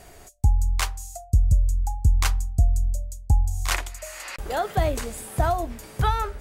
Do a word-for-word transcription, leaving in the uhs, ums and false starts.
Your face is so bump.